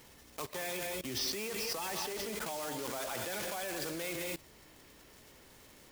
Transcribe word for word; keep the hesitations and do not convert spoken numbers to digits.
Okay? You see its size, shape, and color. You have identified it as a maybe.